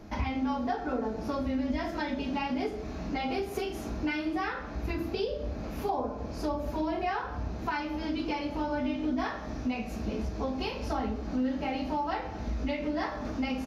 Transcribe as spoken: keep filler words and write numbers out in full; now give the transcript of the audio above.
end of the product. So we will just multiply this. That is six nines are fifty-four. So four here, five will be carried forwarded to the next place. Okay, sorry, we will carry forward to the next